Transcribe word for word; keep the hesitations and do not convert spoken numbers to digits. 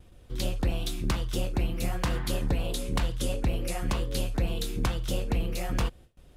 Get rain, make it rain, girl, make it rain, make it rain, girl, make it rain, make it rain, girl, make